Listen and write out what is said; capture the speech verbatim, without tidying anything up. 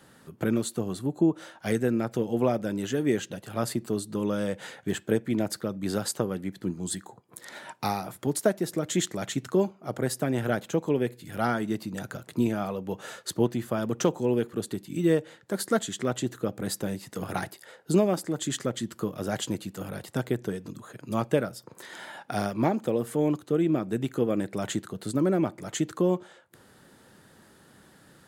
prenos toho zvuku a jeden na to ovládanie, že vieš dať hlasitosť dole, vieš prepínať skladby, zastavať, vypnúť muziku. A v podstate stlačíš tlačítko a prestane hrať. Čokoľvek ti hrá, ide ti nejaká kniha alebo Spotify alebo čokoľvek proste ti ide, tak stlačíš tlačítko a prestane ti to hrať. Znova stlačíš tlačítko a začne ti to hrať. Takéto jednoduché. No a teraz, a mám telefón, ktorý má dedikované tlačítko. To znamená, má tlačítko,